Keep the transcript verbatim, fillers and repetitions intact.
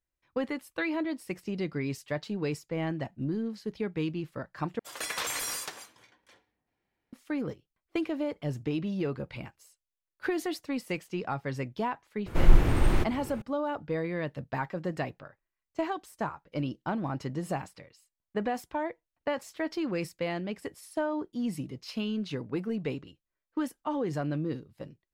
With its three hundred sixty degree stretchy waistband that moves with your baby for a comfortable freely. Think of it as baby yoga pants. Cruisers three sixty offers a gap-free fit and has a blowout barrier at the back of the diaper to help stop any unwanted disasters. The best part? That stretchy waistband makes it so easy to change your wiggly baby, who is always on the move and